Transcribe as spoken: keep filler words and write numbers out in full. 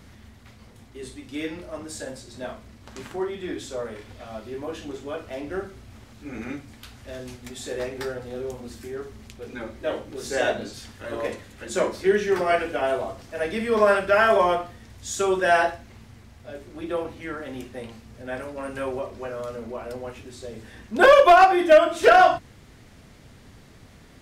is begin on the senses. Now, before you do, sorry, uh, the emotion was what? Anger? Mm-hmm. And you said anger and the other one was fear? But no, no, it was sadness. sadness. Okay, so here's your line of dialogue. And I give you a line of dialogue so that uh, we don't hear anything. And I don't want to know what went on, or what I don't want you to say, "No, Bobby, don't jump!"